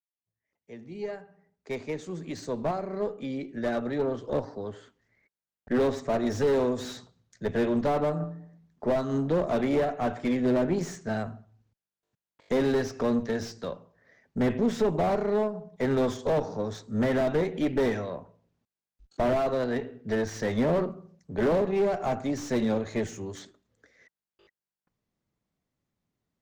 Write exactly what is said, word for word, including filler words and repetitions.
El día que Jesús hizo barro y le abrió los ojos, los fariseos le preguntaban cuándo había adquirido la vista. Él les contestó: me puso barro en los ojos, me lavé y veo. Palabra de, del Señor, gloria a ti, Señor Jesús.